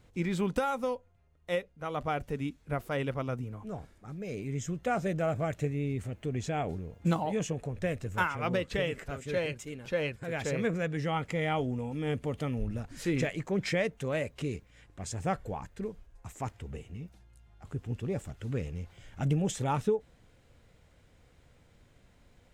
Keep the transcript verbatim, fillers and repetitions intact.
Il risultato è dalla parte di Raffaele Palladino. No, a me il risultato è dalla parte di Fattori Sauro. No. Io sono contento. Ah, vabbè, certo, certo, certo. Ragazzi, certo. A me potrebbe giocare anche a uno, non me importa nulla. Sì. Cioè, il concetto è che passato a quattro ha fatto bene, a quel punto lì ha fatto bene, ha dimostrato